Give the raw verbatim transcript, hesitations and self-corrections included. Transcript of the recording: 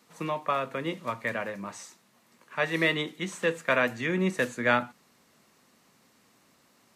ふたつのパートに分けられます。はじめにいっ節からじゅうに節が